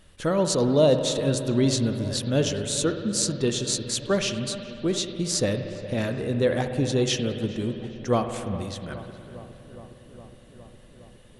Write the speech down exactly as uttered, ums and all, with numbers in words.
Charles alleged as the reason of this measure certain seditious expressions which, he said, had, in their accusation of the Duke, dropped from these men.